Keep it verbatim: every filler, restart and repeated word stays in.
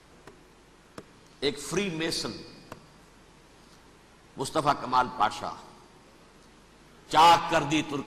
एक free mason Mustafa कमाल पाशा, चाक कर दी तुर्क